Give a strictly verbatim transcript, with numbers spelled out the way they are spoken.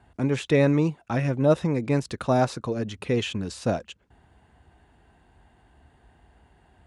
Understand me, I have nothing against a classical education as such.